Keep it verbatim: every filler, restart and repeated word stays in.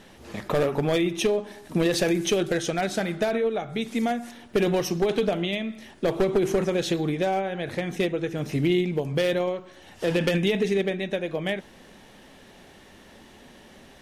Como he dicho, como ya se ha dicho, el personal sanitario, las víctimas, pero por supuesto también los cuerpos y fuerzas de seguridad, emergencia y protección civil, bomberos, dependientes y dependientes de comercio.